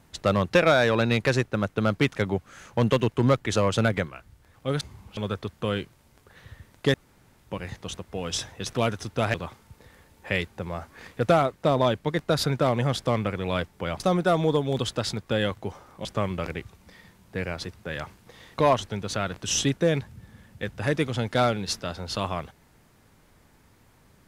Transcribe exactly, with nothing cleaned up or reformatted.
No, terä ei ole niin käsittämättömän pitkä kuin on totuttu mökkisahoissa näkemään. Oikeastaan on otettu toi keppori tuosta pois ja sitten laitettu tää heittämään. Ja tää, tää laippokin tässä, niin tää on ihan standardilaippo. Ja sitä mitään muuta muutos tässä nyt ei ole kuin on standardi terä sitten. Ja kaasutinta säädetty siten, että heti kun sen käynnistää sen sahan,